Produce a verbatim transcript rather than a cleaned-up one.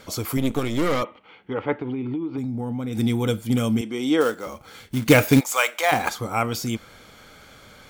So if we didn't go to Europe, you're effectively losing more money than you would have, you know, maybe a year ago. You've got things like gas, where obviously